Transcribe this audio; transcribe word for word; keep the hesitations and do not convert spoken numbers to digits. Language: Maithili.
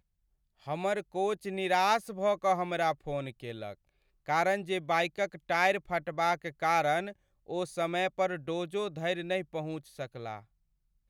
हमर कोच निराश भऽ कऽ हमरा फोन केलक कारण जे बाइकक टायर फटबाक कारण ओ समय पर डोजो धरि नहि पहुँचि सकलाह।